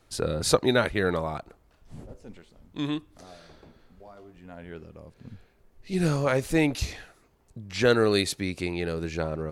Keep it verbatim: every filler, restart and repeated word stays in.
It's uh, something you're not hearing a lot. That's interesting. Mm-hmm. Uh, why would you not hear that often? You know, I think generally speaking, you know, the genre